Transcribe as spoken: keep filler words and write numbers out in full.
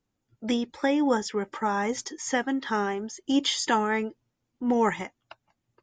The play was reprised seven times, each starring Moorhead.